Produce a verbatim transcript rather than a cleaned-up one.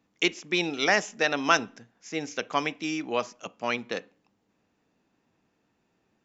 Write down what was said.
It's been less than a month since the committee was appointed.